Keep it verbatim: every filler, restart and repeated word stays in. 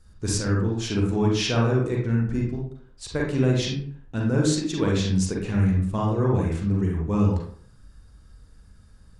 The cerebral should avoid shallow, ignorant people, speculation, and those situations that carry him farther away from the real world.